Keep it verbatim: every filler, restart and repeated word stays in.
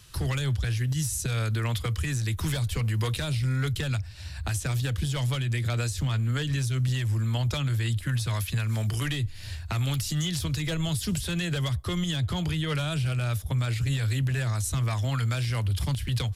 Courlet au préjudice de l'entreprise Les Couvertures du Bocage, lequel a servi à plusieurs vols et dégradations à Noailles-les-Aubiers, Voulementin. Le véhicule sera finalement brûlé à Montigny. Ils sont également soupçonnés d'avoir commis un cambriolage à la fromagerie Ribler à Saint-Varan. Le majeur de trente-huit ans